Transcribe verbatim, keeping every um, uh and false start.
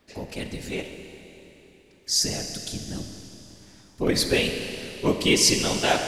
qualquer dever? Certo que não. Pois bem, o que se não dá